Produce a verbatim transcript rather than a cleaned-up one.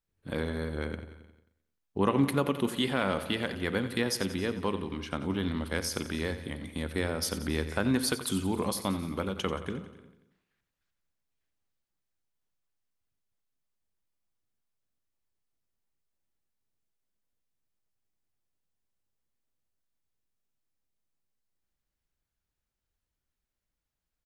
آه، ورغم كده برضو فيها فيها اليابان فيها سلبيات برضو، مش هنقول ان ما فيهاش سلبيات، يعني هي فيها سلبيات. هل نفسك تزور اصلا بلد شبه كده؟